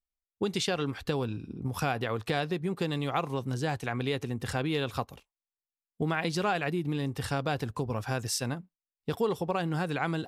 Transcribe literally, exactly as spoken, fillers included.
وانتشار المحتوى المخادع والكاذب يمكن أن يعرض نزاهة العمليات الانتخابية للخطر. ومع إجراء العديد من الانتخابات الكبرى في هذه السنة، يقول الخبراء أن هذا العمل